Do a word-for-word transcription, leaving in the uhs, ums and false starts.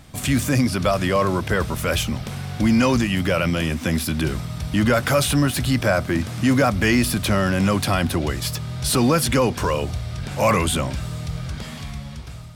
A few things about the auto repair professional. We know that you've got a million things to do. You got customers to keep happy, you got bays to turn, and no time to waste. So let's go, Pro. AutoZone.